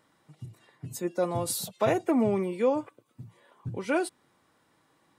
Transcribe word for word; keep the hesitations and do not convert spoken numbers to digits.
цветонос. Поэтому у нее уже